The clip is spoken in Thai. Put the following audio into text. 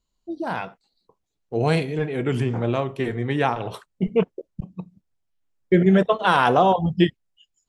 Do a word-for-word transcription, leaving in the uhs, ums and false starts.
ไม่อยากโอ้ยเล่นเอลดูริงมาแล้วเกมนี้ไม่ยากหรอกเกมนี้ไม่ต้องอ่านแล้วจริง